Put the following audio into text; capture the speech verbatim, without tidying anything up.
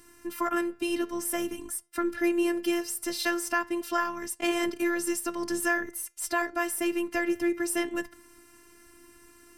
And for unbeatable savings, from premium gifts to show-stopping flowers and irresistible desserts, start by saving thirty-three percent with